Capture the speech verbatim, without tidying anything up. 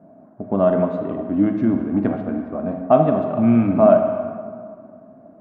行われまして、僕 ユーチューブ で見てました、実はね。あ、見てました。うん、はい。